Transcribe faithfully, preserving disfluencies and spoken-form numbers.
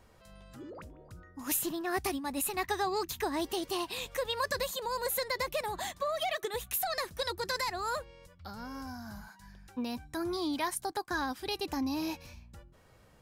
お尻のあたりまで背中が大きく開いていて、首元で紐を結んだだけの防御力の低そうな服のことだろ。ああ、ネットにイラストとか溢れてたね。